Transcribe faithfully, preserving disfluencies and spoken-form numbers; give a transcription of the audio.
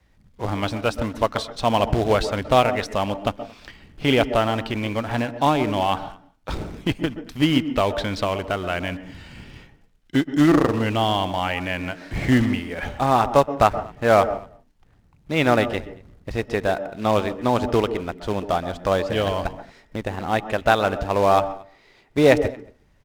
Voihan mä sen tästä nyt vaikka samalla puhuessani tarkistaa, mutta hiljattain ainakin niin kuin hänen ainoa viittauksensa oli tällainen y- yrmynaamainen hymiö. Ah, totta, joo. Niin olikin. Ja sitten siitä nousi, nousi tulkinnat suuntaan jos toiseen, joo. Että mitä hän Aikkel tällä nyt haluaa viestittää.